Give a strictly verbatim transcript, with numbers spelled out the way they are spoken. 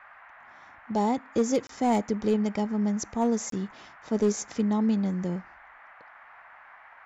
But is it fair to blame the government's policy for this phenomenon though?